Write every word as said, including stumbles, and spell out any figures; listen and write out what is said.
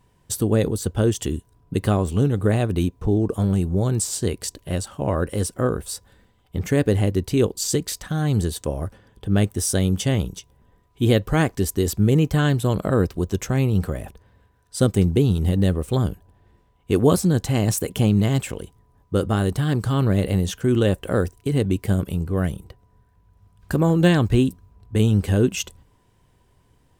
It's the way it was supposed to, because lunar gravity pulled only one-sixth as hard as Earth's. Intrepid had to tilt six times as far to make the same change. He had practiced this many times on Earth with the training craft, something Bean had never flown. It wasn't a task that came naturally, but by the time Conrad and his crew left Earth, it had become ingrained. "Come on down, Pete," Bean coached.